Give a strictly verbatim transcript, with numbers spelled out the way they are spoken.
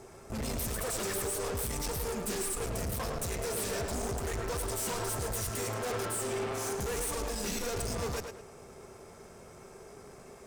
Gegner dazu. Break von der Liga drüber.